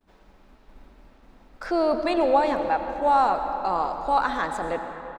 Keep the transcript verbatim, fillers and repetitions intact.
คือไม่รู้ว่าอย่างแบบพวกเอ่อพวกอาหารสำเร็จ